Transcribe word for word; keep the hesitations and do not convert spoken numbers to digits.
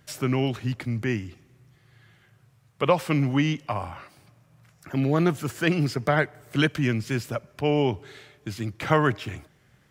than all he can be. But often we are. And one of the things about Philippians is that Paul is encouraging